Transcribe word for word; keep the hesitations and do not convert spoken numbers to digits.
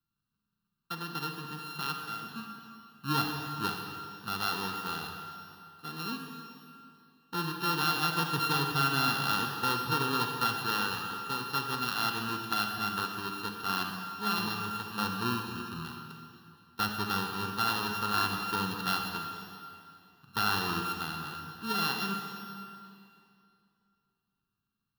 Yeah, yeah. No, that was uh, funny. It was good. I, I thought the show kind of uh, they put a little pressure. So it's like when you add a new cast member to a sitcom, right. And then there's just no moves you can make. That's what I was doing. That was the line of film cast of Diaries family. Yeah, and